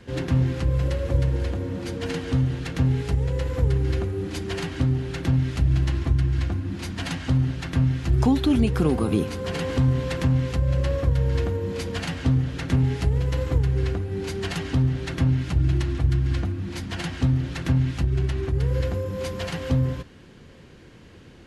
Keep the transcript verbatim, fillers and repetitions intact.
Kulturni krugovi.